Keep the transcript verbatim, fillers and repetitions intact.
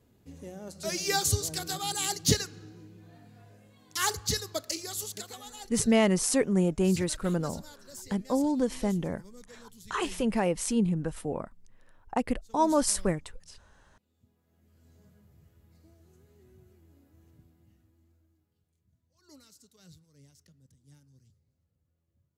This man is certainly a dangerous criminal, an old offender. I think I have seen him before. I could almost swear to it.